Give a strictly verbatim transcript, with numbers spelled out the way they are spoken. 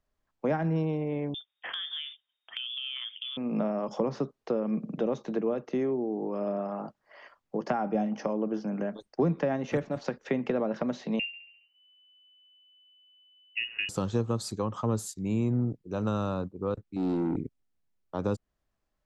ويعني آه، خلاصة آه، دراستي دلوقتي و... آه، وتعب يعني إن شاء الله بإذن الله. وأنت يعني شايف نفسك فين كده بعد خمس سنين؟ بس انا شايف نفسي كمان خمس سنين اللي انا دلوقتي بعدها